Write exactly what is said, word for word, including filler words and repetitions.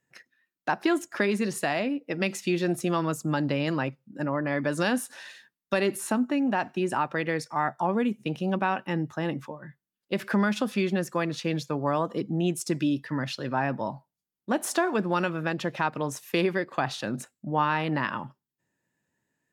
That feels crazy to say. It makes Fusion seem almost mundane, like an ordinary business, but it's something that these operators are already thinking about and planning for. If commercial fusion is going to change the world, it needs to be commercially viable. Let's start with one of a venture capital's favorite questions. Why now?